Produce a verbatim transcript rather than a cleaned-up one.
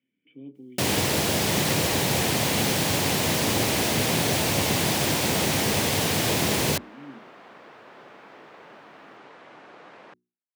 좋아 보이지.